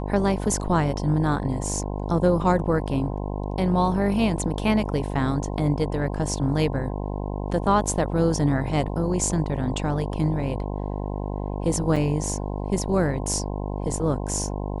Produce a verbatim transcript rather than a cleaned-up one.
Her life was quiet and monotonous, although hard-working, and while her hands mechanically found and did their accustomed labor, the thoughts that rose in her head always centered on Charlie Kinraid. His ways, his words, his looks,